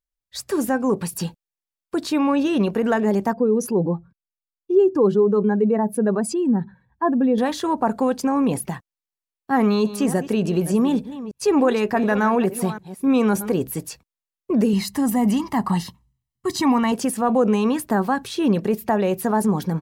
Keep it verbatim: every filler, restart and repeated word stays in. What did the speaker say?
Что за глупости? Почему ей не предлагали такую услугу? Ей тоже удобно добираться до бассейна от ближайшего парковочного места, а не идти за три-девять земель, тем более, когда на улице минус тридцать. Да и что за день такой? Почему найти свободное место вообще не представляется возможным?